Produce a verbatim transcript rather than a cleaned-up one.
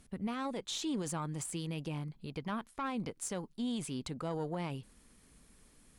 But now that she was on the scene again, he did not find it so easy to go away.